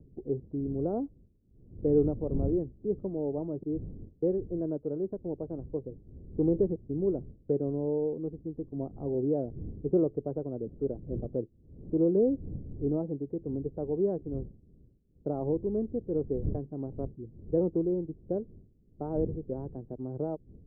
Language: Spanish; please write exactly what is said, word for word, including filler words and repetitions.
estimulada, pero de una forma bien. Sí, es como, vamos a decir, ver en la naturaleza cómo pasan las cosas. Tu mente se estimula, pero no, no se siente como agobiada. Eso es lo que pasa con la lectura en papel. Tú lo lees y no vas a sentir que tu mente está agobiada, sino trabajó tu mente, pero se descansa más rápido. Ya cuando tú lees en digital, vas a ver que te vas a cansar más rápido.